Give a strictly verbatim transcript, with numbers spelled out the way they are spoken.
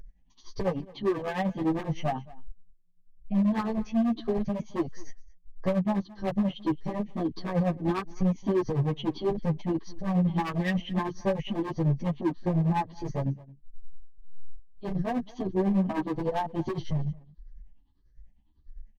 state to arise in Russia. In nineteen twenty-six, Goebbels published a pamphlet titled Nazi-Caesar, which attempted to explain how National Socialism differed from Marxism, in hopes of winning over the opposition.